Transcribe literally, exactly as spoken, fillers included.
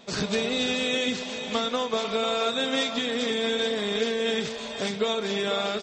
وقتی منو بغل میگیری انگاری از